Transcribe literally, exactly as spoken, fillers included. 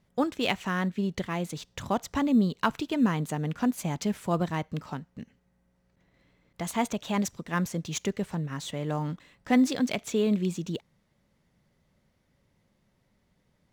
Und wir erfahren, wie die drei sich trotz Pandemie auf die gemeinsamen Konzerte vorbereiten konnten. Das heißt, der Kern des Programms sind die Stücke von Ma Shui Long. Können Sie uns erzählen, wie Sie die